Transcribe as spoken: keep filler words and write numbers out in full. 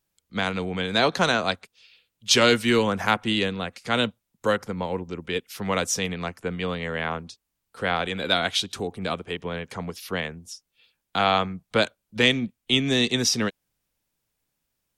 man and a woman, and they were kind of like jovial and happy, and like kind of broke the mold a little bit from what I'd seen in like the milling around crowd, in that they were actually talking to other people and had come with friends. Um, but then in the in the cinema,